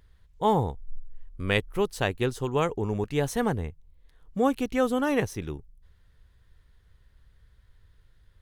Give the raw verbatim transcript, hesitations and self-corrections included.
অঁ! মেট্ৰ'ত চাইকেল চলোৱাৰ অনুমতি আছে মানে, মই কেতিয়াও জনাই নাছিলো।